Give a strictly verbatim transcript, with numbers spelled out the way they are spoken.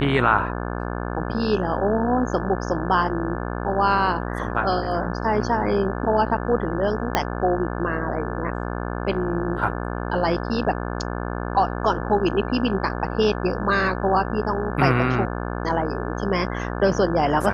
พี่ล่ะของพี่แล้วโอ้ยสมบุกสมบันเพราะว่าสมบัเออตินะครับใช่ใช่เพราะว่าถ้าพูดถึงเรื่องตั้งแต่โควิดมาอะไรอย่างเงี้ยเป็นครับอะไรที่แบบก่อนก่อนโควิดนี่พี่บินต่างประเทศเยอะมากเพราะว่าพี่ต้องอืไปประชุมมอะไรอย่างนี้ใช่ไหมโดยส่วนใหญ่แล้วก็